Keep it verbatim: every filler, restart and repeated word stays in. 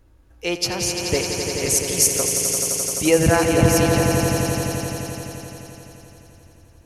hechas de esquisto, piedra y arcilla.